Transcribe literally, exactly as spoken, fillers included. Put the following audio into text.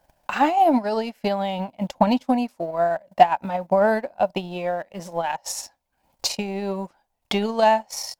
I am really feeling in twenty twenty-four that my word of the year is less. To do less,